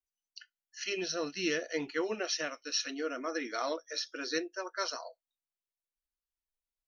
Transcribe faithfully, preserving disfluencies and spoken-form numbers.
Fins el dia en què una certa senyora Madrigal es presenta al casal.